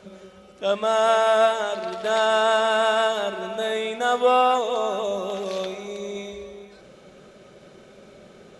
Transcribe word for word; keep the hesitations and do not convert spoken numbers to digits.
قمر در نینوایی